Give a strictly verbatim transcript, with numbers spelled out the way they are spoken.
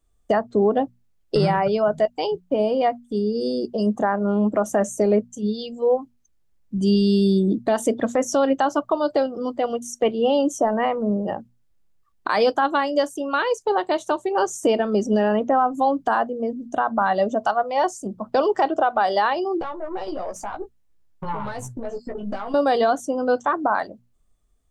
licenciatura. E Hum, aí eu até tentei aqui entrar num processo seletivo de para ser professora e tal, só que como eu tenho- não tenho muita experiência, né, menina? Aí eu tava ainda assim mais pela questão financeira mesmo, não era nem pela vontade mesmo do trabalho. Eu já tava meio assim, porque eu não quero trabalhar e não dar o meu melhor, sabe? Por claro. mais que mas eu quero dar o meu melhor assim no meu trabalho.